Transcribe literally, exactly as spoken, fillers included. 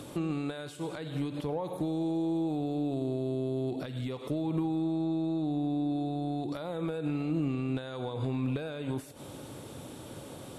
الناس أن يتركوا أن يقولوا آمنا وهم لا يفتنون